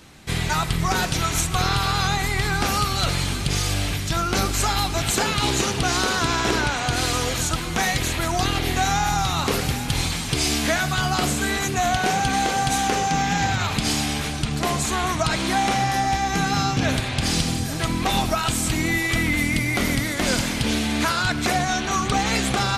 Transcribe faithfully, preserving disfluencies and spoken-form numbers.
A fragile smile dilutes of a thousand miles. It makes me wonder, am I lost in air? The closer I get, the more I see. I can't erase my